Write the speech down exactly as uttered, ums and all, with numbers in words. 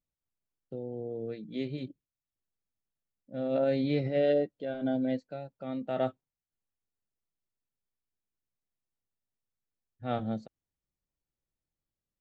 तो यही अ, ये है, क्या नाम है इसका, कांतारा। हाँ हाँ।